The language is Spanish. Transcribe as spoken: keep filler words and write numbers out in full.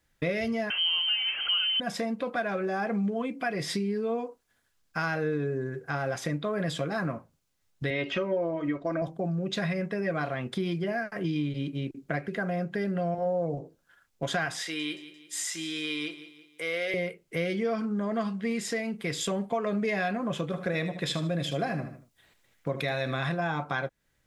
Peña, un acento para hablar muy parecido al, al acento venezolano. De hecho, yo conozco mucha gente de Barranquilla y, y prácticamente no, o sea, si, si eh, ellos no nos dicen que son colombianos, nosotros creemos que son venezolanos, porque además la parte